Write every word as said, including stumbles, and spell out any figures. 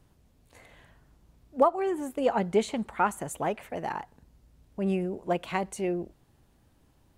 What was the audition process like for that? When you like had to